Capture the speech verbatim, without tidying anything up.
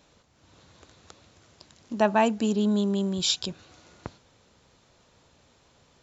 давай бери мимимишки